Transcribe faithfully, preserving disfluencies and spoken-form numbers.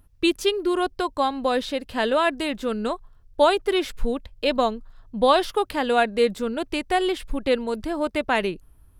Pitching দূরত্ব কম বয়সের খেলোয়াড়দের জন্য পঁয়ত্রিশ ফুট এবং বয়স্ক খেলোয়াড়দের জন্য তেতাল্লিশ ফুটের মধ্যে হতে পারে।